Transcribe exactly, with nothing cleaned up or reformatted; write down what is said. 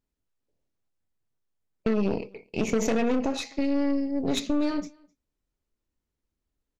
E, e sinceramente acho que neste momento